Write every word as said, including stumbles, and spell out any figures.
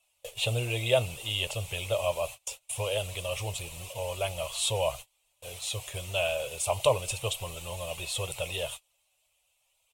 Kjenner du deg igjen i et sånt bilde av at for en generasjon siden og lenger så, så kunne samtale om disse spørsmålene noen ganger bli så detaljert